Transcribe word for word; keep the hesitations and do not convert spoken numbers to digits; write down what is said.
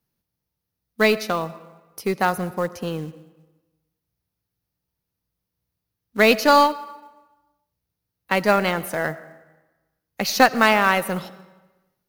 Rachel, two thousand fourteen. Rachel? I don't answer. I shut my eyes and